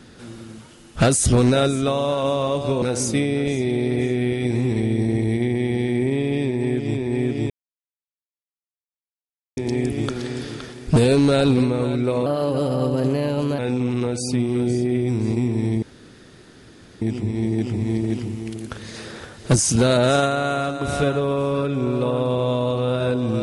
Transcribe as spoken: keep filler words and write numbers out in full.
حسبنا الله نسير نعم المولى ونعم النصير استغفر الله